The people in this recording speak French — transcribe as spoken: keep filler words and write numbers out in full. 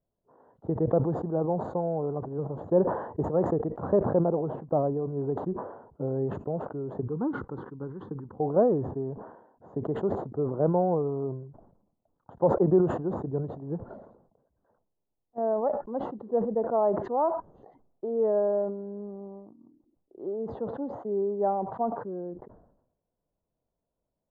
qui n'était pas possible avant sans euh, l'intelligence artificielle. Et c'est vrai que ça a été très très mal reçu par Hayao Miyazaki. Euh, et je pense que c'est dommage parce que bah, juste c'est du progrès et c'est, c'est quelque chose qui peut vraiment, euh, je pense, aider le studio si c'est bien utilisé. Euh, ouais, moi je suis tout à fait d'accord avec toi. Et, euh, et surtout, il y a un point que, que